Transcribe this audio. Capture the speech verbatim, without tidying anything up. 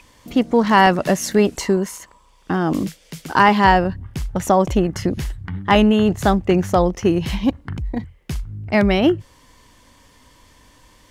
People have a sweet tooth. Um, I have a salty tooth. I need something salty. Hermès?